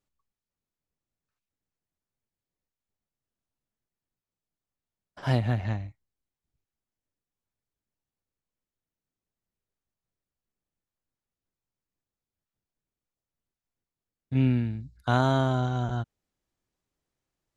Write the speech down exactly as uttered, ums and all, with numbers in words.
はいはいはい。うん。ああ、